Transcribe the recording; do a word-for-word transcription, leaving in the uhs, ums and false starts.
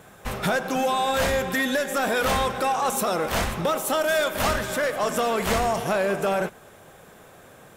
है दुआए दिल ज़हरा का असर बरसरे फर्श अज़ा या हैदर।